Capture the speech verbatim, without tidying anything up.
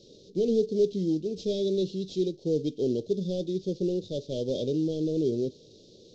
Yeni hükümeti yurdun çağında hiç yılı kovid on dokuz hadisasının hasaba alınmanlığını öňe